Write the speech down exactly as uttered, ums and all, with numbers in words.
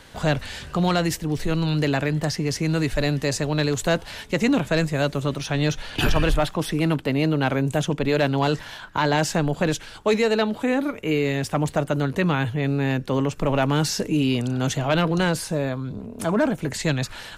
Cómo la distribución de la renta sigue siendo diferente según el Eustat, y haciendo referencia a datos de otros años, los hombres vascos siguen obteniendo una renta superior anual a las eh, mujeres. Hoy Día de la Mujer, eh, estamos tratando el tema en eh, todos los programas y nos llegaban algunas, eh, algunas reflexiones